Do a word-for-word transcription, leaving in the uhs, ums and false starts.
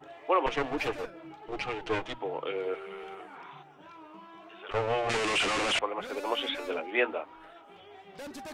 Bueno, pues son muchos, muchos de todo tipo. Eh, desde luego uno de los enormes problemas que tenemos es el de la vivienda.